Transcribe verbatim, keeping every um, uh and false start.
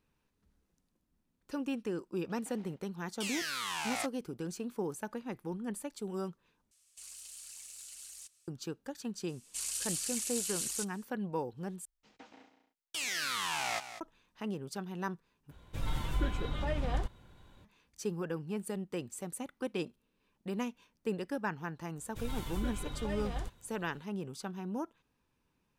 Thông tin từ Ủy ban nhân dân tỉnh Thanh Hóa cho biết, ngay sau khi Thủ tướng Chính phủ ra kế hoạch vốn ngân sách trung ương, thường trực các chương trình khẩn trương xây dựng phương án phân bổ ngân sách hai nghìn không trăm hai mươi lăm trình Hội đồng Nhân dân tỉnh xem xét quyết định. Đến nay, tỉnh đã cơ bản hoàn thành giao kế hoạch vốn ngân sách trung ương giai đoạn hai nghìn không trăm hai mươi mốt